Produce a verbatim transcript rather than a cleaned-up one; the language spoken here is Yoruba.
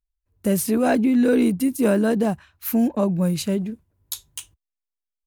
Tẹ̀síwájú lórí títì ọlọ́dà fún ọgbọ̀n ìṣẹ́jú.